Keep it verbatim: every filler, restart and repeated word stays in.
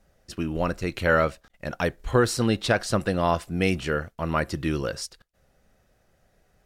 we want to take care of, and I personally check something off major on my to-do list.